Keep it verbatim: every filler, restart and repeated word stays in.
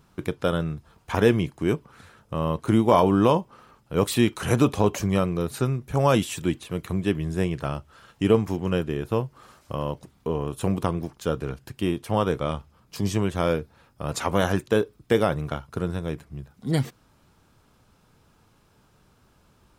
좋겠다는 바람이 있고요. 어, 그리고 아울러 역시 그래도 더 중요한 것은 평화 이슈도 있지만 경제 민생이다. 이런 부분에 대해서 어, 어, 정부 당국자들, 특히 청와대가 중심을 잘 어, 잡아야 할 때, 때가 아닌가 그런 생각이 듭니다. 네.